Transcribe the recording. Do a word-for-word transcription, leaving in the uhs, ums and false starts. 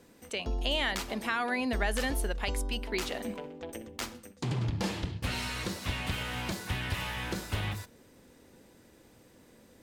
and empowering the residents of the Pikes Peak region.